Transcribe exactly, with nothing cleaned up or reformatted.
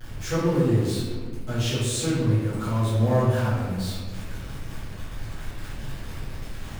Trouble it is, I shall certainly have caused more unhappiness.